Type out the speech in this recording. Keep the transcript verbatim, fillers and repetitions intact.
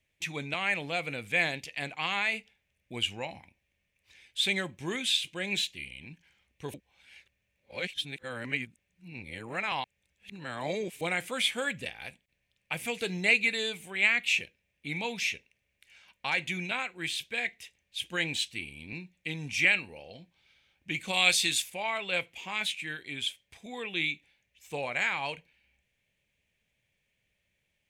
to a nine eleven event, and I was wrong. Singer Bruce Springsteen performed. When I first heard that, I felt a negative reaction, emotion. I do not respect Springsteen in general because his far-left posture is poorly thought out